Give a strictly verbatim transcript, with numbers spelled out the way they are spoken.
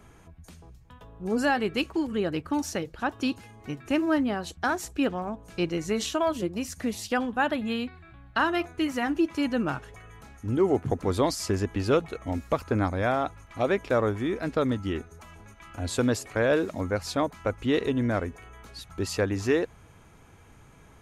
Vous allez découvrir des conseils pratiques, des témoignages inspirants et des échanges et discussions variés avec des invités de marque. Nous vous proposons ces épisodes en partenariat avec la revue Intermédiaire, un semestriel en version papier et numérique, spécialisé